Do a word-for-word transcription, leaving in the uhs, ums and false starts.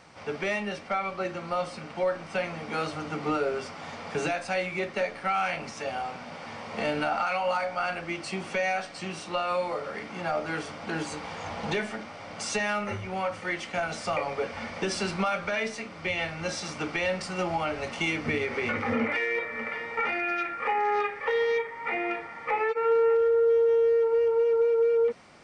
The bend is probably the most important thing that goes with the blues, because that's how you get that crying sound. And uh, I don't like mine to be too fast, too slow, or, you know, there's, there's different sound that you want for each kind of song. But this is my basic bend. This is the bend to the one in the key of B. B.